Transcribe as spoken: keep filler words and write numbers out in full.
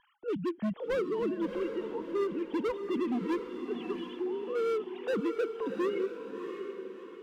Et depuis trois ans, les autorités françaises qui leur connaissent l'idée sur son état de santé.